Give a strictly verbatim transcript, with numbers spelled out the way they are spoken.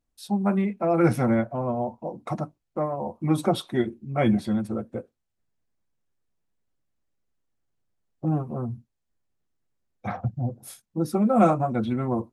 そんなに、あれですよね。あの、かた、あの、難しくないんですよね、それって。うんうん。でそれなら、なんか自分は